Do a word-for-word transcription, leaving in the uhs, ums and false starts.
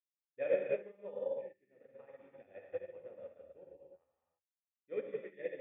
两人结婚后，日子上的差异带来生活上的很多摩擦，尤其是年龄